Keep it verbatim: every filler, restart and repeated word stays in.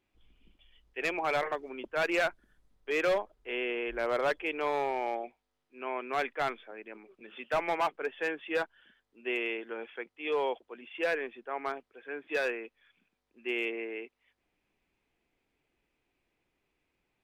Tenemos alarma comunitaria, pero eh, la verdad que no, no, no alcanza, diríamos. Necesitamos más presencia de los efectivos policiales, necesitamos más presencia de... de